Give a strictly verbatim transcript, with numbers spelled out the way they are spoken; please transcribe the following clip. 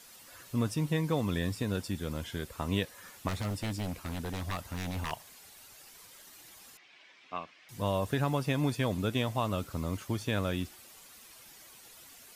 那么今天跟我们连线的记者呢是唐烨，马上接进唐烨的电话。唐烨你好。好，呃，非常抱歉，目前我们的电话呢可能出现了一